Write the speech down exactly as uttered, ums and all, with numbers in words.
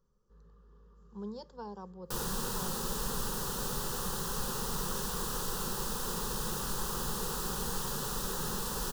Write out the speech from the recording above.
Мне твоя работа не нравится.